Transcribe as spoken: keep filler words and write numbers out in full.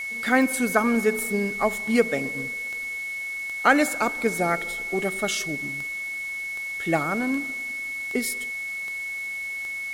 kein Zusammensitzen auf Bierbänken. Alles abgesagt oder verschoben. Planen ist